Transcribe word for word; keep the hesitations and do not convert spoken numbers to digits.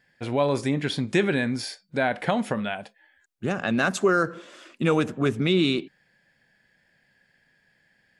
as well as the interest and dividends that come from that. Yeah. And that's where, you know, with, with me,